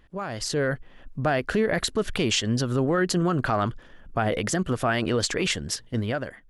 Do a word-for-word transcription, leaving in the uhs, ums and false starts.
Why, sir, by clear explications of the words in one column, by exemplifying illustrations in the other.